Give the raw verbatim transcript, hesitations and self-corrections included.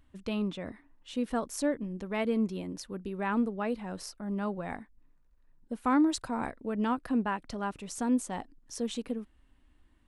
of danger. She felt certain the Red Indians would be round the White House or nowhere. The farmer's cart would not come back till after sunset, so she could